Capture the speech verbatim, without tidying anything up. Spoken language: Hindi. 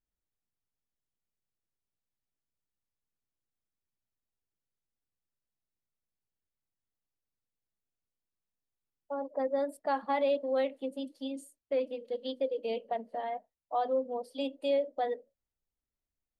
और गजल्स का हर एक वर्ड किसी चीज से, जिंदगी से रिलेट करता है। और वो मोस्टली इतने